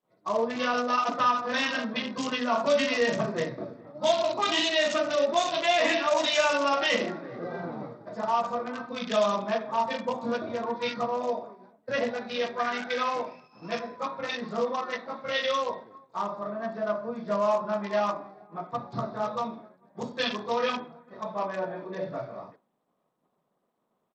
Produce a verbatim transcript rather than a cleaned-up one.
औलिया अल्लाह अता करें मिन दूनिल्लाह कुछ नहीं दे सकते, वो तो कुछ नहीं दे सकते, वो तो बेहिन औलिया अल्लाह बेहिन। अच्छा आप फरमाना कोई जवाब मैं आके भूख लगी है रोटी करो, त्रेह लगी है पानी पिलो, मेरे को कपड़े की जरूरत है कपड़े दो। आप फरमाना जरा कोई जवाब ना मिला मैं पत्थर चाहता हूँ बुत्ते को तोड़ूं अब्बा मेरा मेरे को देखता करा।